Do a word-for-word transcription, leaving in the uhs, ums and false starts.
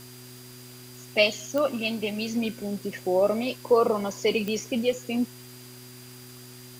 Spesso gli endemismi puntiformi corrono seri rischi di estinzione.